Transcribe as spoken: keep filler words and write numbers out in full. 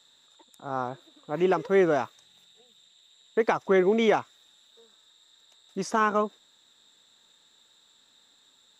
À, là đi làm thuê rồi à? Với cả Quyền cũng đi à? Đi xa không?